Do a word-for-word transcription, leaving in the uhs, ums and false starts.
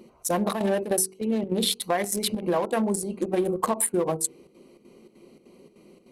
Sandra hörte das Klingeln nicht, weil sie sich mit lauter Musik über ihre Kopfhörer